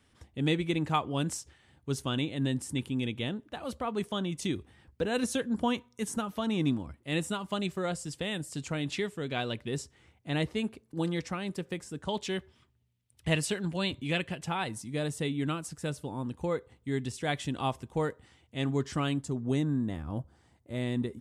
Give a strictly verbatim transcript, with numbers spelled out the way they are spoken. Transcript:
And maybe getting caught once was funny and then sneaking it again, that was probably funny too. But at a certain point, it's not funny anymore. And it's not funny for us as fans to try and cheer for a guy like this. And I think when you're trying to fix the culture, at a certain point, you got to cut ties. You got to say you're not successful on the court. You're a distraction off the court. And we're trying to win now. And